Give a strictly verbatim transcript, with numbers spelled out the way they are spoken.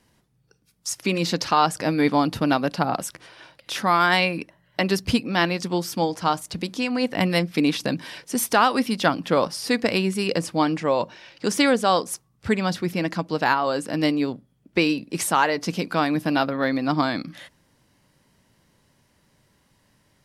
finish a task and move on to another task. Try and just pick manageable small tasks to begin with and then finish them. So start with your junk drawer. Super easy. It's one drawer. You'll see results pretty much within a couple of hours, and then you'll be excited to keep going with another room in the home.